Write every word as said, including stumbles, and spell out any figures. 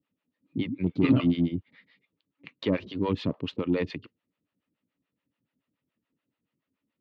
Ήταν και, Ναι. δι... και αρχηγός στις αποστολές εκεί